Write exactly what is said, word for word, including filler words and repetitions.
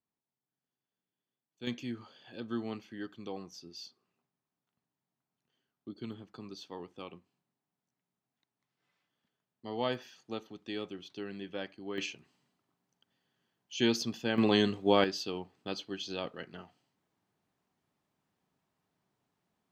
Thank you, everyone, for your condolences. We couldn't have come this far without him. My wife left with the others during the evacuation. She has some family in Hawaii, so that's where she's at right now.